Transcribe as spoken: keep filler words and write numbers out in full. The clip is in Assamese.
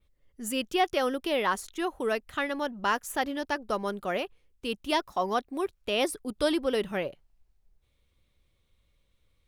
যেতিয়া তেওঁলোকে ৰাষ্ট্ৰীয় সুৰক্ষাৰ নামত বাক স্বাধীনতাক দমন কৰে তেতিয়া খঙত মোৰ তেজ উতলিবলৈ ধৰে।